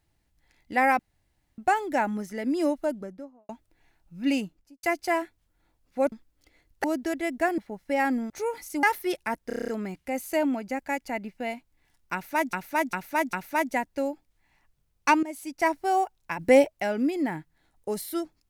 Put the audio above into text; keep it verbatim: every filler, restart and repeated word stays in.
Larabanga Moslemiwo ƒe gbedoxɔ ʋli tsitsa wodo ɖe Ghana ƒoƒea nu si hafi atome kese modzakatsaɖiƒe Afadzato, amesitsaƒewo abe Elmina, Osu